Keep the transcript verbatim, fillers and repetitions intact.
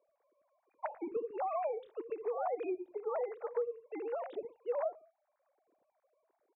Ты говоришь, ты говоришь, какой ты все.